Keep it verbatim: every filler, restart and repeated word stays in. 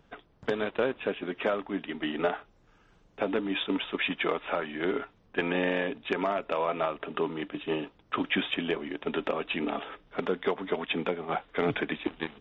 Benata Chashi the Calgary Dimbina, Tandami Sum Subsidio Tayu, the Jema Dawanal Tandomi Pijin, took you still level, and the Dawajinal, and the Gobu Gawachindaga, Kanata.